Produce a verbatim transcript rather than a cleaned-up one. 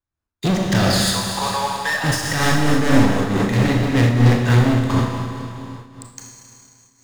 Il tasso conobbe Ascanio Demorio e ne divenne amico.